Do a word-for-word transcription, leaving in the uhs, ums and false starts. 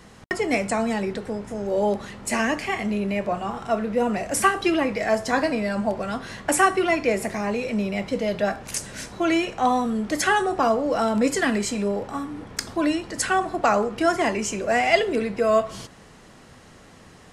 네, 장야리 또 구구고 자칸이네 보나 아블 비오메 아사뷸လိုက်တဲ့자칸이네မဟုတ်ဘောနော်အစာပြုတ်လိုက်တဲ့စကားလေးအနေနဲ့ဖြစ်တဲ့အတွက်ဟိုလေးအမ်တခြားမဟုတ်ပါဘူးအမေးချင်တာလေးရှိလို့အမ်ဟိုလေးတခြားမဟုတ်ပါဘူးပြောစရာလေးရှိလို့အဲအဲ့လိုမျိုးလေးပြော